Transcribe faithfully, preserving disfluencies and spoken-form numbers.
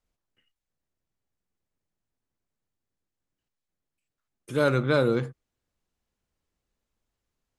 Claro, claro, es,